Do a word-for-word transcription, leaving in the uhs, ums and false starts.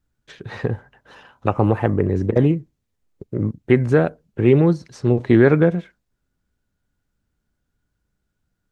رقم واحد بالنسبة لي بيتزا بريموز سموكي برجر.